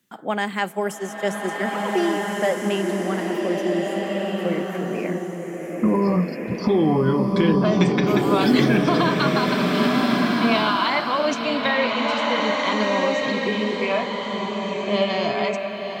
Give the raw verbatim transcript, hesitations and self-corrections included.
want to have horses just as your hobby, but made you want to have horses for your career? Oh, oh okay. That's a good one. Yeah, I've always been very interested in animals and behavior. Uh,